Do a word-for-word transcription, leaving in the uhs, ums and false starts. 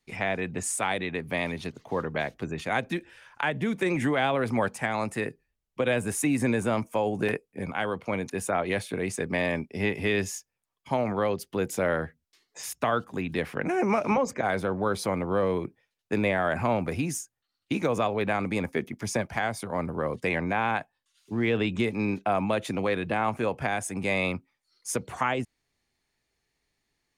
had a decided advantage at the quarterback position. I do, I do think Drew Aller is more talented, but as the season is unfolded, and Ira pointed this out yesterday, he said, man, his home road splits are starkly different. Most guys are worse on the road than they are at home, but he's he goes all the way down to being a fifty percent passer on the road. They are not really getting uh, much in the way of the downfield passing game. Surprising